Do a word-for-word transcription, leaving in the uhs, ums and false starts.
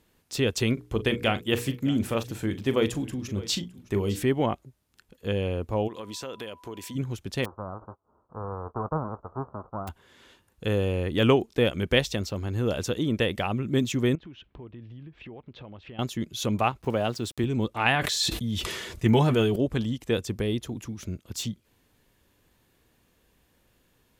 til at tænke på den gang, jeg fik min første fødte. Det var i to tusind og ti. Det var i februar, øh, Paul, og vi sad der på det fine hospital. Øh, det var dagen efter fødslen, tror jeg. Øh, jeg lå der med Bastian, som han hedder, altså en dag gammel, mens Juventus på det lille fjorten tommers fjernsyn, som var på værelset, spillede mod Ajax i, det må have været Europa League der tilbage i to tusind og ti.